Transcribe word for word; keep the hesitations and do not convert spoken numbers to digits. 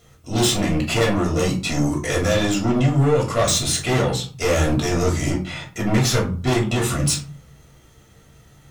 listening can relate to, and that is when you roll across the scales and they look at you, it makes a big difference.